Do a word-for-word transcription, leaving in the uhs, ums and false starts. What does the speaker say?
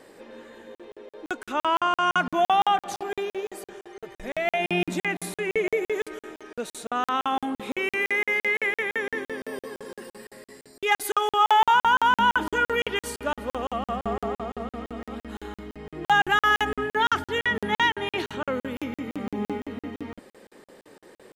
The cardboard trees, the painted seas, the sound here. Yes, I want to rediscover, but I'm not in any hurry.